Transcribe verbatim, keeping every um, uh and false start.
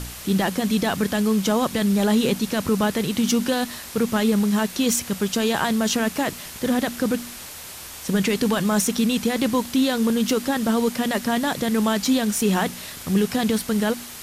Tindakan tidak bertanggungjawab dan menyalahi etika perubatan itu juga berupaya menghakis kepercayaan masyarakat terhadap keber... Sementara itu, buat masa kini tiada bukti yang menunjukkan bahawa kanak-kanak dan remaja yang sihat memerlukan dos penggal